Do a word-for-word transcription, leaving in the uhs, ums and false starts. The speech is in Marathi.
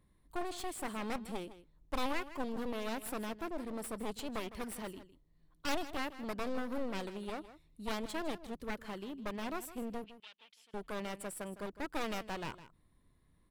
एकोणीसशे सहा मध्ये प्रयाग कुंभमेळ्यात सनातन धर्मसभेची बैठक झाली आणि त्यात मदन मोहन मालवीय यांच्या नेतृत्वाखाली बनारस हिंदू विद्यापीठ सुरू करण्याचा संकल्प करण्यात आला.